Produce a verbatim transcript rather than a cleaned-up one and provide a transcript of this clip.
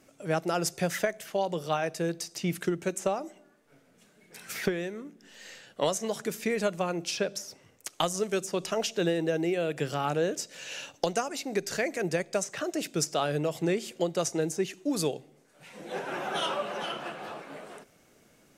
Wir hatten alles perfekt vorbereitet, Tiefkühlpizza, Film. Und was noch gefehlt hat, waren Chips. Also sind wir zur Tankstelle in der Nähe geradelt und da habe ich ein Getränk entdeckt, das kannte ich bis dahin noch nicht und das nennt sich Uso.